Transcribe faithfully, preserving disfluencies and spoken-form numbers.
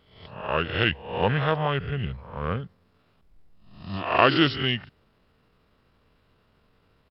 I, hey, let me have my opinion, alright? I just think